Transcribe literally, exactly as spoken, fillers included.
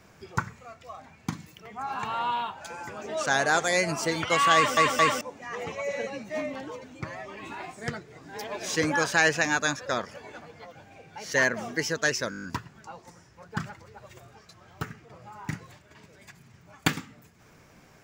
Sa natin, cinco size, size, size. cinco size ang atang score. Servicio Tyson.